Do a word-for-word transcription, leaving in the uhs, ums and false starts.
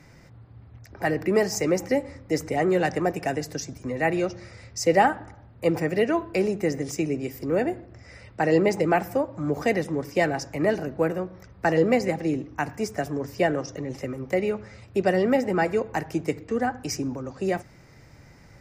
Para el primer semestre de este año, la temática de estos itinerarios será, en febrero, élites del siglo diecinueve, para el mes de marzo, mujeres murcianas en el recuerdo, para el mes de abril, artistas murcianos en el cementerio y para el mes de mayo, arquitectura y simbología.